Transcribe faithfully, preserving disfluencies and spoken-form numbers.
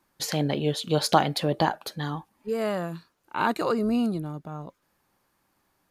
saying that you're you're starting to adapt now. Yeah, I get what you mean, you know, about